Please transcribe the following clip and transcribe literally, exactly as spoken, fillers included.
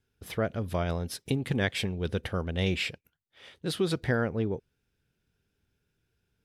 threat of violence in connection with the termination. This was apparently what